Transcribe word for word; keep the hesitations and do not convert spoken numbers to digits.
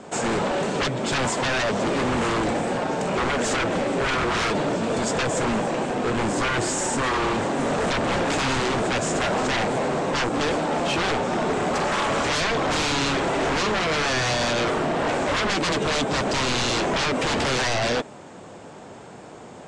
transpired in the, the workshop where we were discussing the resource uh, key infrastructure. Okay, sure. Well, we were uh, making a point that the R P K I